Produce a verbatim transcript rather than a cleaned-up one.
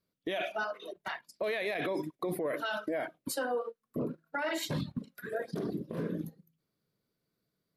Yeah. About the impact. Oh yeah, yeah. Go, go for it. Um, yeah. So, Crush.